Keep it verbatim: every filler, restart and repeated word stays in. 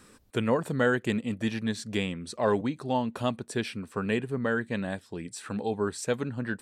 The North American Indigenous Games are a week-long competition for Native American athletes from over seven hundred